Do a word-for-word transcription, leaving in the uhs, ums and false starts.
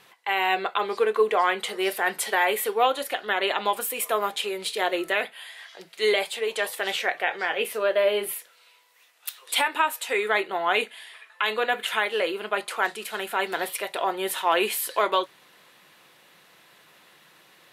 Um, and we're going to go down to the event today. So we're all just getting ready. I'm obviously still not changed yet either. I'm literally just finished getting ready. So it is ten past two right now. I'm going to try to leave in about twenty to twenty-five minutes to get to Anya's house. Or well...